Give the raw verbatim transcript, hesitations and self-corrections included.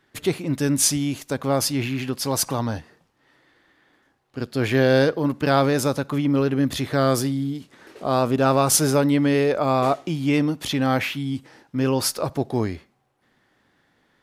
v těch intencích, tak vás Ježíš docela zklame. Protože on právě za takovými lidmi přichází a vydává se za nimi a i jim přináší milost a pokoj.